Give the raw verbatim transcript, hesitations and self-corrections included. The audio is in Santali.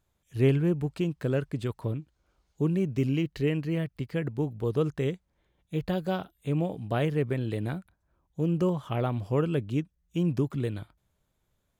ᱨᱮᱞᱳᱭᱮ ᱵᱩᱠᱤᱝ ᱠᱞᱟᱨᱠ ᱡᱚᱠᱷᱚᱱ ᱩᱱᱤ ᱫᱤᱞᱞᱤ ᱴᱨᱮᱱ ᱨᱮᱭᱟᱜ ᱴᱤᱠᱤᱴ ᱵᱩᱠ ᱵᱚᱫᱚᱞᱛᱮ ᱮᱴᱟᱜᱟᱜ ᱮᱢᱚᱜ ᱵᱟᱭ ᱨᱮᱵᱮᱱ ᱞᱮᱱᱟ ᱩᱱᱫᱚ ᱦᱟᱲᱟᱢ ᱦᱚᱲ ᱞᱟᱹᱜᱤᱫ ᱤᱧ ᱫᱩᱠ ᱞᱮᱱᱟ ᱾